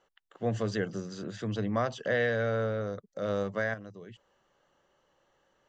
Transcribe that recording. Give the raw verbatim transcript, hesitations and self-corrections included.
que vão fazer de, de filmes animados é a, a Baiana dois.